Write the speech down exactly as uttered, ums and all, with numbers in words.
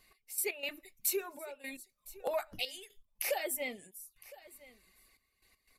save two brothers or eight cousins. Cousins.